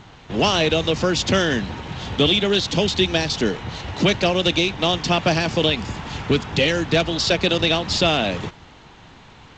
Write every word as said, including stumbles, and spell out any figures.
Wide on the first turn. The leader is Toasting Master. Quick out of the gate and on top of half a length, with Daredevil second on the outside.